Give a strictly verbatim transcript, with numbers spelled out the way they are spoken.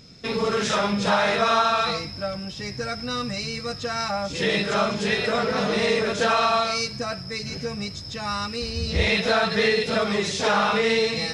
पुरुषं चैव क्षेत्रं क्षेत्रज्ञमेव च क्षेत्रं क्षेत्रज्ञमेव च एतद् वेदितुमिच्छामि एतद् वेदितुमिच्छामि